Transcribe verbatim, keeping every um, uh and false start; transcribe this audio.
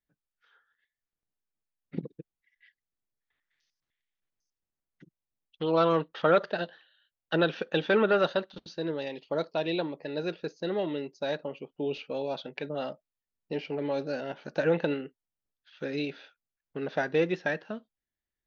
هو انا اتفرجت انا الف... الفيلم ده دخلته السينما، يعني اتفرجت عليه لما كان نازل في السينما، ومن ساعتها ما شفتوش، فهو عشان كده مش مجمع ده تقريبا كان في ايه في... كنا في اعدادي ساعتها.